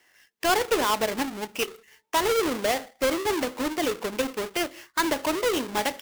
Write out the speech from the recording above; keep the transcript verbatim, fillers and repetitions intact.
துரட்டி ஆபரணம் மூக்கில், தலையில் உள்ள பெருங்கொண்ட கூந்தலை கொண்டை போட்டு அந்த கொண்டையை மடக்கி